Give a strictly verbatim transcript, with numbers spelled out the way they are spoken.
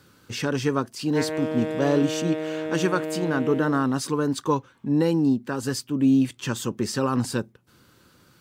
šarže vakcíny Sputnik V liší a že vakcína dodaná na Slovensko není ta ze studií v časopise Lancet.